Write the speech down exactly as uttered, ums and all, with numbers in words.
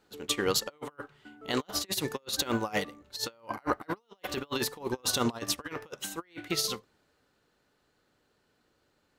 those materials over, and let's do some glowstone lighting. So I, I really like to build these cool glowstone lights. We're going to put three pieces of